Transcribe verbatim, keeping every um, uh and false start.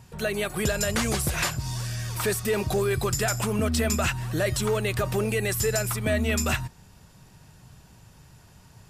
Line ya kwila na news. First day mkowe ko dark room no temba. Light uone kapongene sera nsima ya nyemba.